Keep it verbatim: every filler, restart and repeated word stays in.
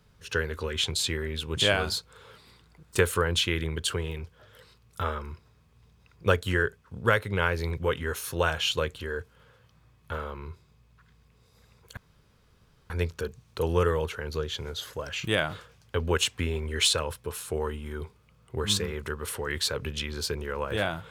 during the Galatians series, which yeah. was differentiating between, um, like you're recognizing what your flesh, like your, um, I think the, the literal translation is flesh. Yeah. Which being yourself before you were mm-hmm. saved or before you accepted Jesus into your life. Yeah.